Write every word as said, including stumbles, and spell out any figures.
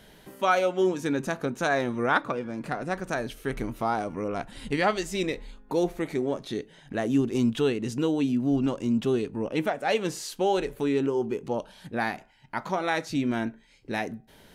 Fire moments in Attack on Titan, bro. I can't even count. Attack on Titan is freaking fire, bro. Like, if you haven't seen it, go freaking watch it. Like, you would enjoy it. There's no way you will not enjoy it, bro. In fact, I even spoiled it for you a little bit, but like, I can't lie to you, man. Like,